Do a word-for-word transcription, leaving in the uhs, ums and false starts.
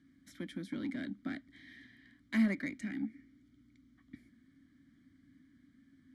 which was really good, but I had a great time.